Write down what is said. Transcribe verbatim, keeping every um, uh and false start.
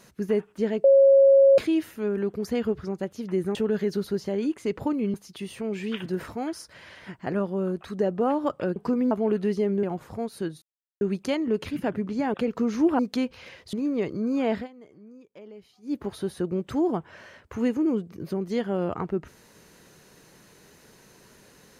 Vous êtes direct C R I F, le Conseil représentatif des Indes sur le réseau social X, et prône une institution juive de France. Alors euh, tout d'abord, euh, commune avant le deuxième mai en France ce week-end, le C R I F a publié en quelques jours indiqué sur ligne ni R N ni L F I pour ce second tour. Pouvez-vous nous en dire euh, un peu plus ?